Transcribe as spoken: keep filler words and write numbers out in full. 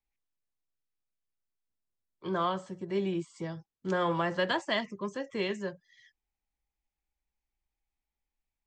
Nossa, que delícia. Não, mas vai dar certo, com certeza.